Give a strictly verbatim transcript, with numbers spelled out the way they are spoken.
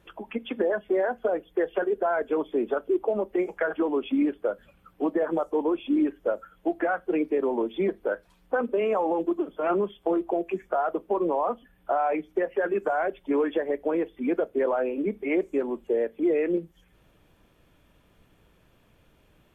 que tivesse essa especialidade, ou seja, assim como tem o cardiologista, o dermatologista, o gastroenterologista, também ao longo dos anos foi conquistado por nós a especialidade que hoje é reconhecida pela A N B, pelo C F M.